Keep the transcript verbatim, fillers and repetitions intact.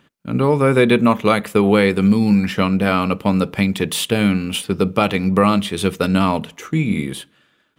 and although they did not like the way the moon shone down upon the painted stones through the budding branches of the gnarled trees,